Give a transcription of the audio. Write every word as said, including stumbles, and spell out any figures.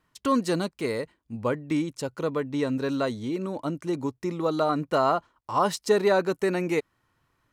ಇಷ್ಟೊಂದ್ ಜನಕ್ಕೆ ಬಡ್ಡಿ, ಚಕ್ರಬಡ್ಡಿ ಅಂದ್ರೆಲ್ಲ ಏನು ಅಂತ್ಲೇ ಗೊತ್ತಿಲ್ವಲ ಅಂತ ಆಶ್ಚರ್ಯ ಆಗತ್ತೆ ನಂಗೆ.